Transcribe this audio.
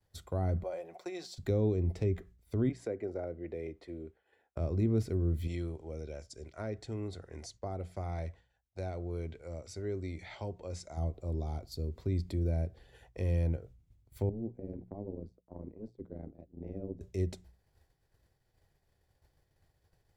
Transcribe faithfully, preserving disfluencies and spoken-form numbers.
subscribe button. And please go and take three seconds out of your day to uh, leave us a review, whether that's in iTunes or in Spotify. That would uh, severely help us out a lot. So please do that. And follow and follow us on Instagram at Nailed It